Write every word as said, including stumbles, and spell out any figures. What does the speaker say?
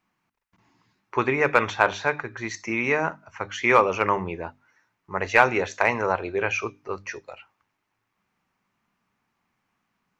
Podria pensar-se que existiria afecció a la zona humida, marjal i estany de la ribera sud del Xúquer.